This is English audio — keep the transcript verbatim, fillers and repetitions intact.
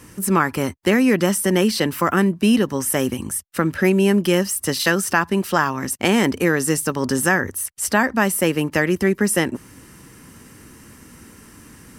Market, they're your destination for unbeatable savings. From premium gifts to show-stopping flowers and irresistible desserts. Start by saving thirty-three percent.